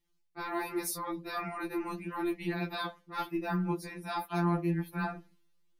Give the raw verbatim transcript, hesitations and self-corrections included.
برای مثال در مورد مدیران بی‌هدف وقتی در موضع ضعف قرار گرفتند